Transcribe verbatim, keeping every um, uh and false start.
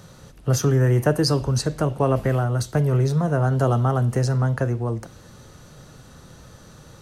La solidaritat és el concepte al qual apel·la l'espanyolisme davant de la mal entesa manca d'igualtat.